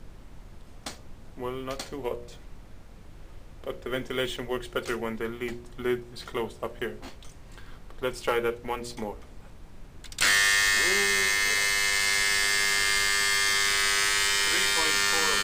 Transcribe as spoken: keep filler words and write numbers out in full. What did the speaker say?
Well, not too hot, but the ventilation works better when the lid, lid is closed up here. But let's try that once more.